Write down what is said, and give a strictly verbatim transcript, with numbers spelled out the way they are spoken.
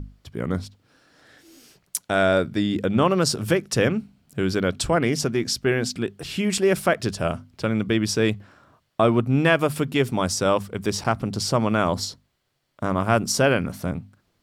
to be honest. Uh, the anonymous victim, who was in her twenties, said the experience li- hugely affected her, telling the B B C, "I would never forgive myself if this happened to someone else, and I hadn't said anything."